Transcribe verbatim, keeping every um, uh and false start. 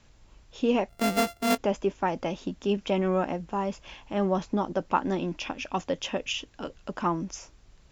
he had previously testified that he gave general advice and was not the partner in charge of the church's accounts